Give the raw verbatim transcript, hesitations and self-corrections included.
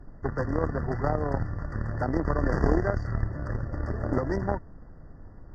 superior del juzgado también fueron destruidas, lo mismo